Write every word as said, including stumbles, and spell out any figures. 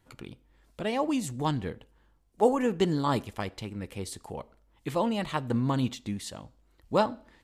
But I always wondered, what would it have been like if I'd taken the case to court? If only I'd had the money to do so. Well,